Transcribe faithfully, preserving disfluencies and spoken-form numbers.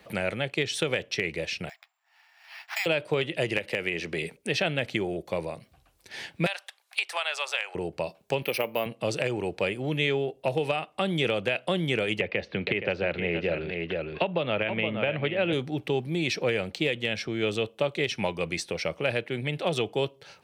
partnernek és szövetségesnek. Félek, hogy egyre kevésbé, és ennek jó oka van. Mert itt van ez az Európa, pontosabban az Európai Unió, ahová annyira, de annyira igyekeztünk kétezer-négy előtt. Abban a reményben, hogy előbb-utóbb mi is olyan kiegyensúlyozottak és magabiztosak lehetünk, mint azok ott,